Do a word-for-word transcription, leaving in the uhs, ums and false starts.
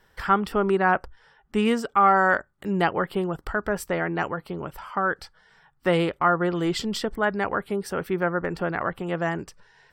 come to a meetup. These are networking with purpose. They are networking with heart. They are relationship-led networking. So if you've ever been to a networking event,